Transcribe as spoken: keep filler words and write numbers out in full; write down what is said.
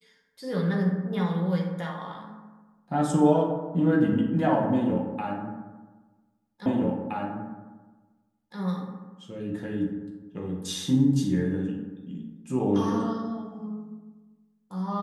就是有那个尿的味道啊。他说，因为里面尿里面有氨，有氨，嗯，所以可以有清洁的作用。哦哦